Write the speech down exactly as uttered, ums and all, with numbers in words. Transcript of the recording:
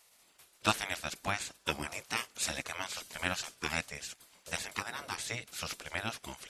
Doce años después, a Juanita se le queman sus primeros espaguetis, desencadenando así sus primeros conflictos.